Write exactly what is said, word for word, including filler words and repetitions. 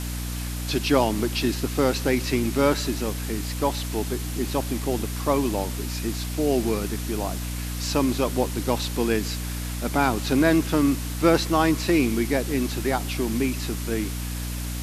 to John, which is the first eighteen verses of his gospel, but it's often called the prologue. It's his foreword, if you like, sums up what the gospel is about. And then from verse nineteen we get into the actual meat of the